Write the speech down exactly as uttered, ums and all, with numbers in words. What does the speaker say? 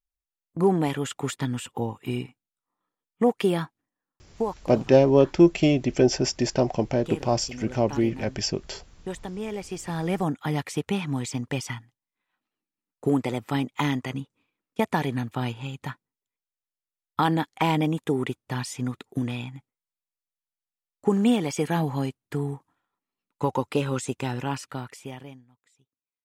Gummerus Kustannus Oy. Lukija. But there were two key differences this time compared to past recovery episodes. Josta mielesi saa levon ajaksi pehmoisen pesän. Kuuntele vain ääntäni ja tarinan vaiheita. Anna ääneni tuudittaa sinut uneen. Kun mielesi rauhoittuu, koko kehosi käy raskaaksi ja rennoksi.